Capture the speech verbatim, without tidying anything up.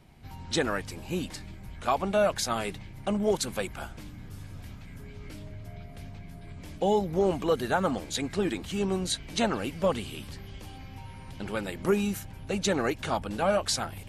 generating heat, carbon dioxide and water vapor. All warm-blooded animals, including humans, generate body heat. And when they breathe, they generate carbon dioxide.